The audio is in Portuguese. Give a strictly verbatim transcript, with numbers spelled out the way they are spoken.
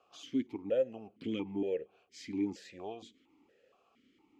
se foi tornando um clamor silencioso.